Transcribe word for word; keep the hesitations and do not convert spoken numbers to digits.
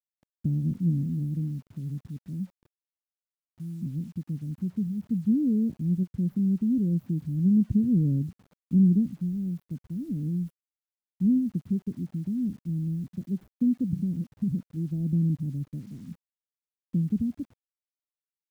um, you know, letting party people. Right? Because that's what you have to do as a person with a uterus who's having a period, and you don't have supplies. You have to take what you can get on that. But let's think about what we've all done in public right now. Think about the